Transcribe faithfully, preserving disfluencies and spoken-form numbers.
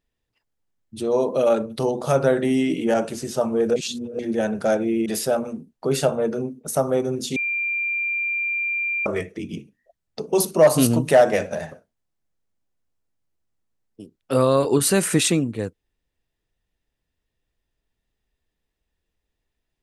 जो अ, धोखाधड़ी या किसी संवेदनशील जानकारी, जिससे हम कोई संवेदन संवेदनशील व्यक्ति की, तो उस प्रोसेस को हम्म क्या कहता है? अ, उसे फिशिंग कहते